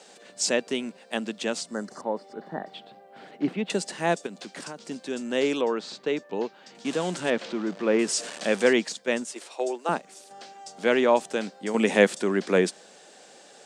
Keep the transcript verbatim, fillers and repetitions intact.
setting and adjustment costs attached. If you just happen to cut into a nail or a staple, you don't have to replace a very expensive whole knife. Very often you only have to replace